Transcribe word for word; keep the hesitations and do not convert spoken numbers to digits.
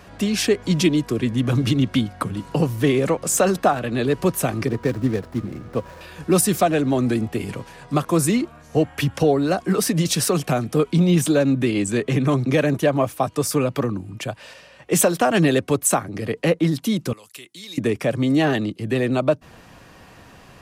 i genitori di bambini piccoli, ovvero saltare nelle pozzanghere per divertimento. Lo si fa nel mondo intero, ma così o pipolla lo si dice soltanto in islandese e non garantiamo affatto sulla pronuncia. E saltare nelle pozzanghere è il titolo che Ilide Carmignani ed Elena Bat-